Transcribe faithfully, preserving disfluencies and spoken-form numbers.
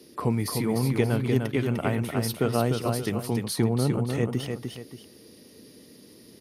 Kommission generiert ihren Einflussbereich aus den Funktionen und Tätigkeiten